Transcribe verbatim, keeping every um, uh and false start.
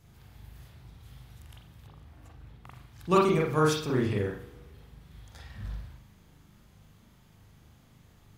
Looking at verse three here.